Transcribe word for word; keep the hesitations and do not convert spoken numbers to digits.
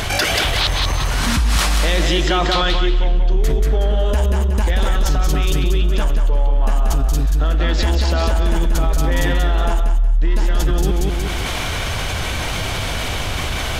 É zica funk ponto com, quer lançamento então toma. Anderson Salvo e o Capela, deixando o